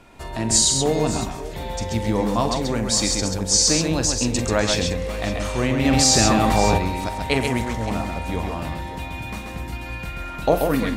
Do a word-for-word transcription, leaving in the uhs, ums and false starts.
and small enough to give you a multi-room system with seamless integration and premium sound quality for every corner of your home. Offering